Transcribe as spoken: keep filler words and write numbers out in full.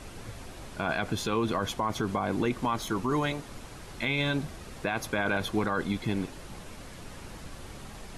uh, episodes are sponsored by Lake Monster Brewing and That's Badass Wood Art. You can